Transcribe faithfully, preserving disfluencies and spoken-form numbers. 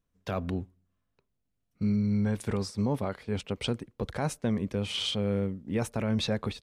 tabu. My w rozmowach jeszcze przed podcastem i też ja starałem się jakoś